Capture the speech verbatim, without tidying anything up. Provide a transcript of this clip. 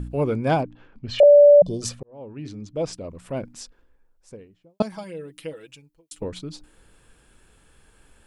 More than that, Monsieur is, for all reasons, best out of France. Say, shall I hire a carriage and post horses?